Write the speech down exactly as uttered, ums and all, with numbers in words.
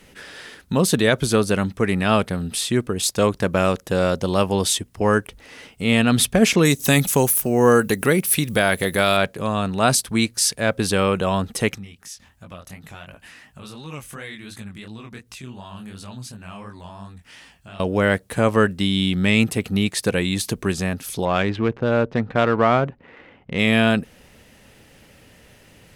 Most of the episodes that I'm putting out, I'm super stoked about uh, the level of support, and I'm especially thankful for the great feedback I got on last week's episode on techniques about Tenkara. I was a little afraid it was going to be a little bit too long. It was almost an hour long, uh, where I covered the main techniques that I use to present flies with a Tenkara rod, and